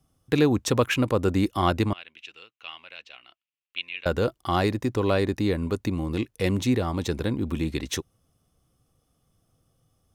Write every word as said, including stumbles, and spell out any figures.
ട്ടിലെ ഉച്ചഭക്ഷണ പദ്ധതി ആദ്യം ആരംഭിച്ചത് കാമരാജാണ്, പിന്നീട് അത് ആയിരത്തി തൊള്ളായിരത്തി എൺപത്തിമൂന്നിൽ എം ജി രാമചന്ദ്രൻ വിപുലീകരിച്ചു.